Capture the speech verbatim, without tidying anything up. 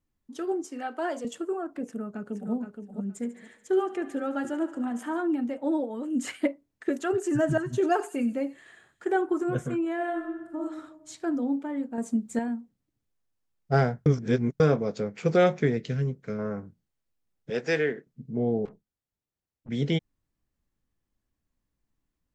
쪼금 지나봐 이제 초등학교 들어가. 그럼 어 들어가. 그럼 언제 초등학교 들어가잖아. 그럼 한 사 학년 돼. 어 언제 그 좀 지나잖아. 중학생 돼. 그다음 고등학생이야. 어 시간 너무 빨리 가 진짜. 아, 그 내 누나 맞아. 초등학교 얘기하니까 애들을 뭐 미리